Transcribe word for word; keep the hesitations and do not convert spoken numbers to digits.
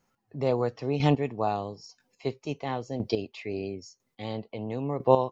There were three hundred wells, fifty thousand date trees, and innumerable